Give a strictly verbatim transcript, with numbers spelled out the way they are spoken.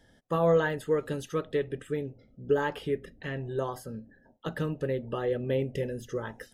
Power lines were constructed between Blackheath and Lawson, accompanied by a maintenance track.